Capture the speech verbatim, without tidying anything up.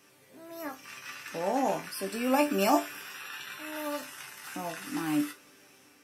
Milk. Oh, so do you like milk? Milk. Oh my